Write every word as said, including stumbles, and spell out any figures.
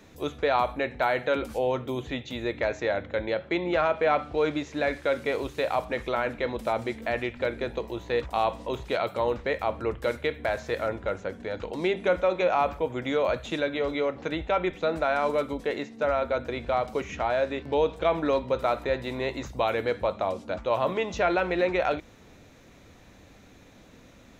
उस पर आपने टाइटल और दूसरी चीज़ें कैसे ऐड करनी है। पिन यहाँ पे आप कोई भी सिलेक्ट करके उसे अपने क्लाइंट के मुताबिक एडिट करके तो उसे आप उसके अकाउंट पे अपलोड करके पैसे अर्न कर सकते हैं। तो उम्मीद करता हूँ कि आपको वीडियो अच्छी लगी होगी और तरीका भी पसंद आया होगा, क्योंकि इस तरह का तरीका आपको शायद ही बहुत कम लोग बताते हैं जिन्हें इस बारे में पता होता है। तो हम इंशाल्लाह मिलेंगे